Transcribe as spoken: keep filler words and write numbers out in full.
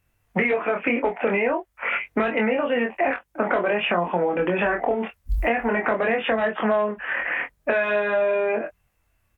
biografie op toneel. Maar inmiddels is het echt een cabaretshow geworden. Dus hij komt echt met een cabaretshow. Hij heeft gewoon uh,